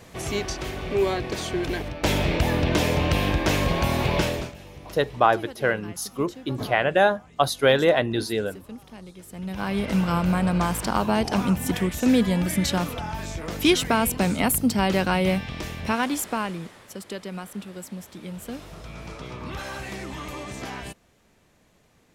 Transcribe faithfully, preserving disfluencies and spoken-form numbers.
Sieht nur das Schöne. By Veterans Group in Canada, Australia and New Zealand. Diese fünfteilige Sendereihe im Rahmen meiner Masterarbeit am Institut für Medienwissenschaft. Viel Spaß beim ersten Teil der Reihe Paradies Bali. Zerstört der Massentourismus die Insel?